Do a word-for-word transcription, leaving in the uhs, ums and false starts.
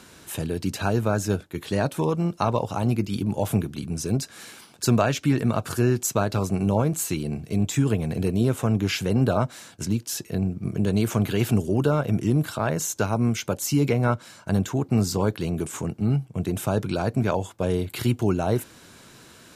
Fälle, die teilweise geklärt wurden, aber auch einige, die eben offen geblieben sind. Zum Beispiel im April zweitausendneunzehn in Thüringen, in der Nähe von Gschwenda. Das liegt in, in der Nähe von Gräfenroda im Ilmkreis. Da haben Spaziergänger einen toten Säugling gefunden. Und den Fall begleiten wir auch bei Kripo Live.